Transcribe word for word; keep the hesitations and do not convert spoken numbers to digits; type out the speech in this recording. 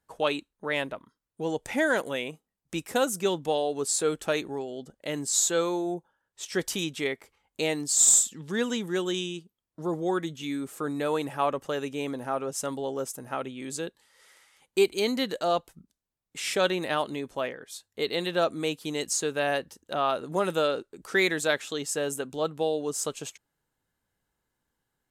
quite random. Well, apparently, because Guild Ball was so tight-ruled and so strategic and really, really rewarded you for knowing how to play the game and how to assemble a list and how to use it, it ended up shutting out new players. It ended up making it so that uh, one of the creators actually says that Blood Bowl was such a